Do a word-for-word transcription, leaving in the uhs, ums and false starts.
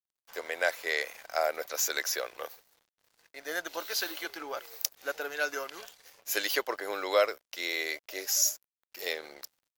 de homenaje a nuestra selección, ¿no? Intendente, ¿por qué se eligió este lugar, la terminal de ómnibus? Se eligió porque es un lugar que, que es... Que,